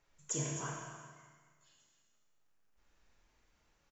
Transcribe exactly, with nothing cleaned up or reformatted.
стерва.